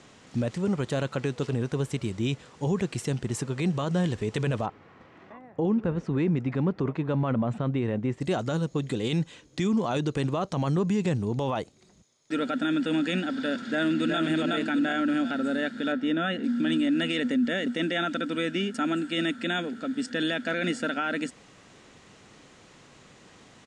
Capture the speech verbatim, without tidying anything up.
මැතිවරණ ප්‍රචාරක කටයුත්තක නිරතව සිටියේදී ඔහුට කිසියම් පිරිසකගෙන් බාධා එල්ල වී තිබෙනවා. ඔවුන් පැවසුවේ මිදිගම තුර්කි ගම්මාන මංසන්ධියේ රැඳී සිටි අදාළ පුද්ගලයන් තියුණු ආයුධ පෙන්වා තමන්ව බියගැන්වූ බවයි. දුරකථන මැතිතුමකින් අපිට දැනුම් දුන්නා මෙහෙම මේ කණ්ඩායමට මෙහෙම කරදරයක් වෙලා තියෙනවා ඉක්මනින් එන්න කියලා එතෙන්ට. එතෙන්ට යන අතරතුරේදී සමන් කියන එක්කෙනා පිස්ටල් එකක් අරගෙන ඉස්සර කාර් එකේ